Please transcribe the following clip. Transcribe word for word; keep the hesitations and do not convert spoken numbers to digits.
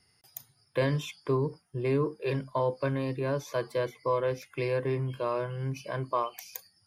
Tends to live in open areas such as forests, clearing gardens and parks.